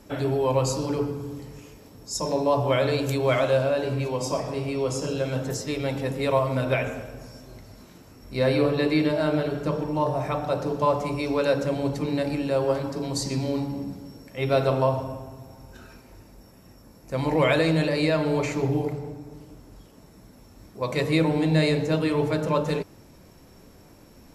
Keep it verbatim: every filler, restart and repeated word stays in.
عبده ورسوله صلى الله عليه وعلى آله وصحبه وسلم تسليما كثيرا. أما بعد، يا أيها الذين آمنوا اتقوا الله حق تقاته ولا تموتن إلا وأنتم مسلمون. عباد الله، تمر علينا الأيام والشهور، وكثير منا ينتظر فترة